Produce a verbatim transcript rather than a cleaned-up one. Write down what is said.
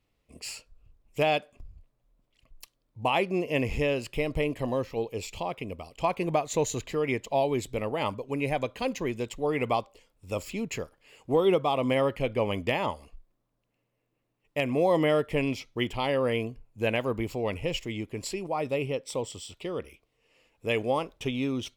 that Biden in his campaign commercial is talking about. Talking about Social Security, it's always been around. But when you have a country that's worried about the future, worried about America going down, and more Americans retiring than ever before in history, you can see why they hit Social Security. They want to use